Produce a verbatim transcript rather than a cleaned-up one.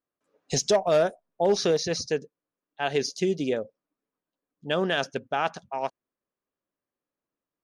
His daughter also assisted at his studio, known as the Bat Art.